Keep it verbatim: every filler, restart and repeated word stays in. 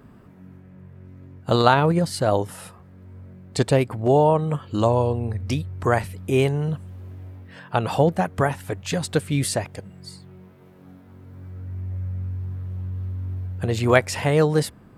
Allow yourself to take one long, deep breath in and hold that breath for just a few seconds. And as you exhale this